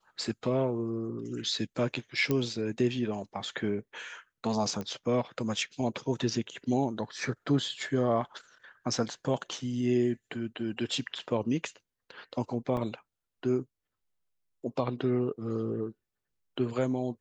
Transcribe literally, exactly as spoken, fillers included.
C'est pas, euh, c'est pas quelque chose d'évident parce que dans un salle de sport, automatiquement, on trouve des équipements. Donc, surtout si tu as un salle de sport qui est de, de, de type de sport mixte. Donc, on parle de, on parle de, euh, de vraiment